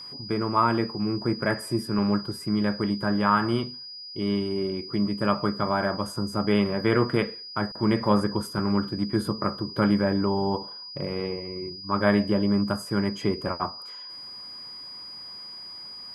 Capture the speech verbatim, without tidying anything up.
bene o male, comunque i prezzi sono molto simili a quelli italiani e quindi te la puoi cavare abbastanza bene. È vero che alcune cose costano molto di più, soprattutto a livello eh, magari di alimentazione, eccetera.